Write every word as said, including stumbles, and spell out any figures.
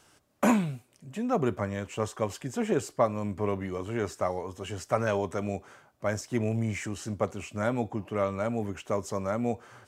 Dzień dobry, panie Trzaskowski. Co się z panem porobiło? Co się stało? Co się stanęło temu pańskiemu misiu sympatycznemu, kulturalnemu, wykształconemu,